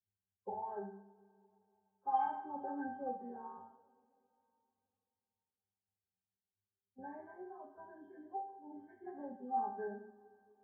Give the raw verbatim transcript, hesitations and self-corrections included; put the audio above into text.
और काश मैं तो उत्तराखंड से होती यार। नहीं नहीं, मैं उत्तराखंड से नहीं हूँ, घूमने के लिए गई थी वहां पे।